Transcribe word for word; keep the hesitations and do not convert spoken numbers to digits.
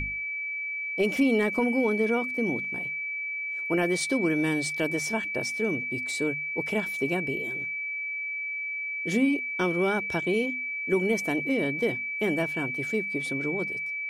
En kvinna kom gående rakt emot mig. Hon hade stormönstrade svarta strumpbyxor och kraftiga ben. Rue Ambroise Paré låg nästan öde ända fram till sjukhusområdet.